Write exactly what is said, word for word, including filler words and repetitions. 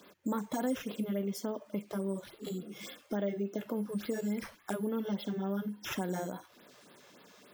Más tarde se generalizó esta voz y, para evitar confusiones, algunos la llamaban salada.